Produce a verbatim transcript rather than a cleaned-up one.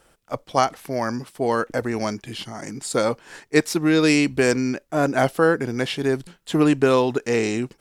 a platform for everyone to shine. So it's really been an effort, an initiative to really build a